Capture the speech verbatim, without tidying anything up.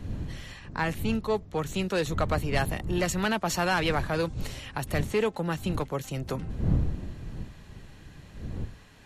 al cinco por ciento de su capacidad. La semana pasada había bajado hasta el cero coma cinco por ciento.